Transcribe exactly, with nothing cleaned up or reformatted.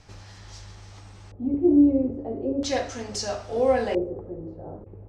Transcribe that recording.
You can use an inkjet printer or a laser printer